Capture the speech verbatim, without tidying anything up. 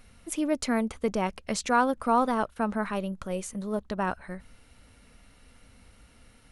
As he returned to the deck, Estrella crawled out from her hiding place and looked about her.